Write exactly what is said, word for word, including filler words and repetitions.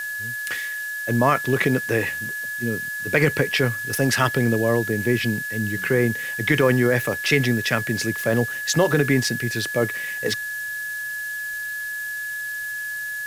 And Mark, looking at the, you know, the bigger picture, the things happening in the world, the invasion in Ukraine, a good on UEFA changing the Champions League final. It's not going to be in Saint Petersburg. It's